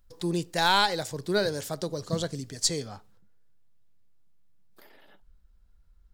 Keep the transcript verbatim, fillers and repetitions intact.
l'opportunità e la fortuna di aver fatto qualcosa che gli piaceva.